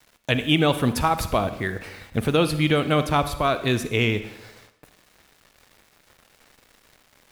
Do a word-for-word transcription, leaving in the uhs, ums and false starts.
an email from TopSpot here. And for those of you who don't know, TopSpot is a